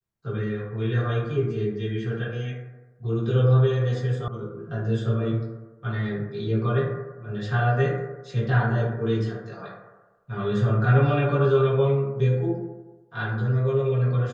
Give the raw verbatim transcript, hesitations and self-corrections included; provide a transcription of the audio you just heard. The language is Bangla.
তবে হইলে হয় কি যে যে বিষয়টা নিয়ে গুরুতরভাবে দেশের সব রাজ্যের সবাই মানে ইয়ে করে, মানে সাড়া দেয়, সেটা আদায় করেই ছাড়তে হয়। নাহলে সরকারও মনে করে জনগণ বেকুব, আর জনগণও মনে করে